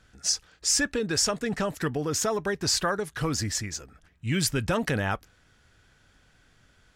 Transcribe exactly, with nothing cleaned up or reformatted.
Sip into something comfortable to celebrate the start of cozy season. Use the Dunkin' app